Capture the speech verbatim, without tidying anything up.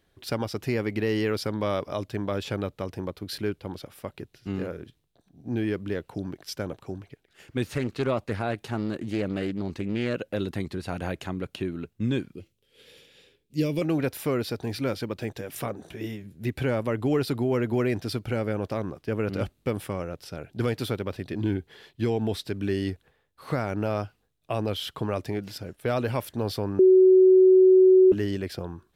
Så massa tv-grejer och sen bara allting bara kände att allting bara tog slut. Han bara så här, fuck it. Mm. Jag, nu blir jag komik, stand-up-komiker. Men tänkte du att det här kan ge mig någonting mer? Eller tänkte du så här, det här kan bli kul nu? Jag var nog rätt förutsättningslös. Jag bara tänkte, fan, vi, vi prövar. Går det så går det, går det inte så prövar jag något annat. Jag var rätt mm. öppen för att så här, det var inte så att jag bara tänkte, nu, jag måste bli stjärna, annars kommer allting ut så här. För jag har aldrig haft någon sån bli liksom